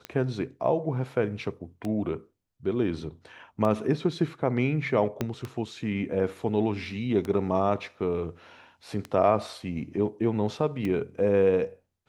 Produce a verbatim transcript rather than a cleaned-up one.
Quer dizer, algo referente à cultura, beleza. Mas especificamente algo como se fosse é, fonologia, gramática, sintaxe, eu, eu não sabia. É,